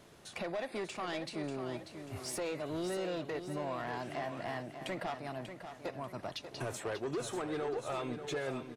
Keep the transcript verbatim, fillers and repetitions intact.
Okay, what if you're trying to save a little bit more and, and, and drink coffee on a bit more of a budget? That's right. Well, this one, you know, um, Jen,